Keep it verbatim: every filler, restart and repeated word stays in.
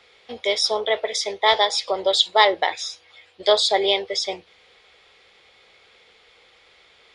Son representadas con dos valvas, dos salientes en